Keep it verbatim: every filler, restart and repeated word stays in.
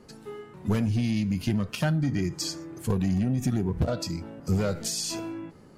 when he became a candidate for the Unity Labour Party, that